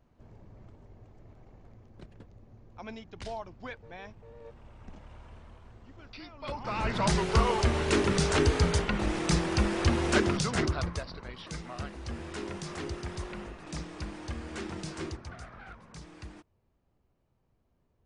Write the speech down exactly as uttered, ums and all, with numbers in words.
I'm gonna need to borrow the whip, man. You will keep both eyes on the road. I presume you have a destination in mind.